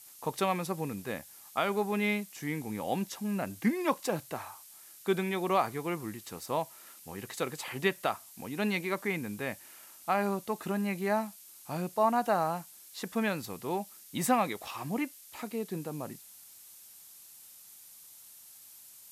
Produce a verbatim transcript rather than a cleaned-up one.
걱정하면서 보는데 알고 보니 주인공이 엄청난 능력자였다. 그 능력으로 악역을 물리쳐서 뭐 이렇게 저렇게 잘 됐다. 뭐 이런 얘기가 꽤 있는데 아유 또 그런 얘기야? 아유 뻔하다 싶으면서도 이상하게 과몰입하게 된단 말이죠.